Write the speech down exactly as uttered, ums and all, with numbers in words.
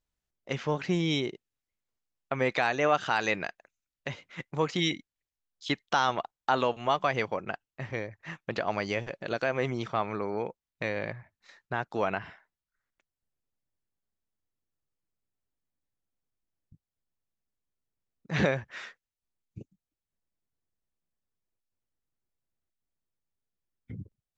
ไอ้พวกที่อเมริกาเรียกว่าคาเรนอ่ะเอ้ยพวกที่คิดตามอารมณ์มากกว่าเหตุผลอ่ะเออมันจะออกมาเยอะแล้วก็ไม่มีความรู้เออน่ากลัวนะเออ